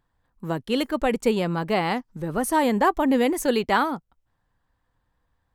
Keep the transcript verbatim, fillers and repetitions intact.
வக்கீலுக்கு படிச்ச என் மகன் விவசாயம் தான் பண்ணுவேன்னு சொல்லிட்டான்.